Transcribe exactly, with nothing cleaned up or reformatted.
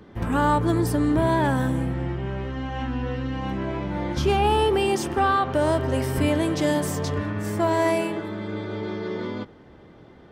Problems are mine. Jamie's probably feeling just fine.